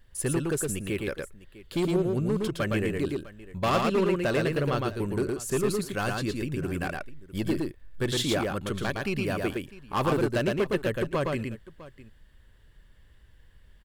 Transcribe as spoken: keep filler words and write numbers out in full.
Seleucus Nicator கிமு முன்னூற்று பன்னிரண்டில் பாபிலோனை தலைநகரமாக கொண்டு செலூசிட் ராஜ்யத்தை நிறுவினார். இது பெர்ஷியா மற்றும் பாக்டீரியாவை அவரது தனிப்பட்ட கட்டுப்பாட்டின்